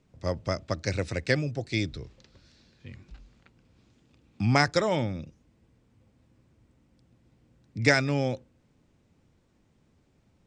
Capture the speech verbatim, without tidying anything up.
para pa, pa que refresquemos un poquito. Sí. Macron ganó